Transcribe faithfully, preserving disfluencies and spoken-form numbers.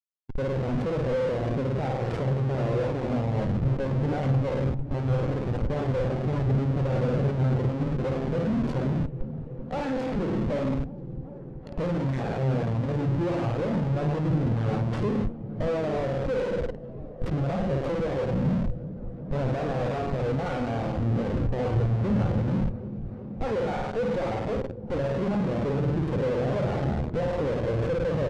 Allora, è già quella prima volta che si può lavorare,